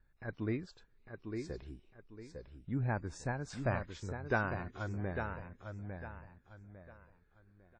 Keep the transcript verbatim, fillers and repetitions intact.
At least, at least, said he, at least, said he, you have the satisfaction of dying unmarried.